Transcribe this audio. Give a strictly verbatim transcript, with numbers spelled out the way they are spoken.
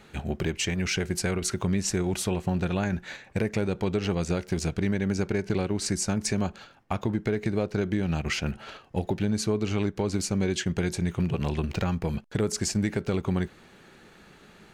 U priopćenju šefica Europske komisije Ursula von der Leyen rekla je da podržava zahtjev za primirjem i zaprijetila Rusiji sankcijama ako bi prekid vatre bio narušen. Okupljeni su održali poziv s američkim predsjednikom Donaldom Trumpom. Hrvatski sindikat telekomunikacija